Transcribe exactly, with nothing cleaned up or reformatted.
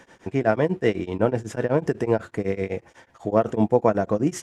tranquilamente y no necesariamente tengas que jugarte un poco a la codicia